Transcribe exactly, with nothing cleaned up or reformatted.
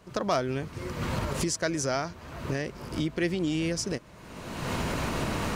O trabalho, né? Fiscalizar, né? E prevenir acidentes.